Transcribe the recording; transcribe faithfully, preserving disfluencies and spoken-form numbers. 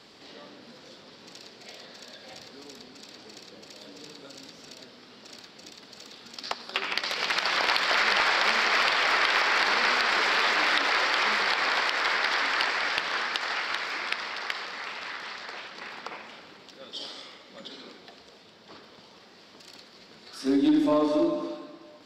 Sevgili Fazıl